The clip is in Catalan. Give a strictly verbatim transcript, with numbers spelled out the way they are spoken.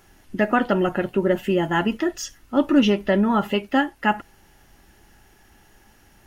D'acord amb la cartografia d'hàbitats, el projecte no afecta cap